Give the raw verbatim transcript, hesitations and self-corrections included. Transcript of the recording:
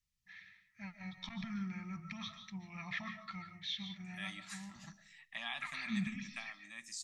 آه، قابل للضغط وأفكر والشغل ده لأ ايوه. خلاص. ايوه، عارف انا الليفل بتاع بدايه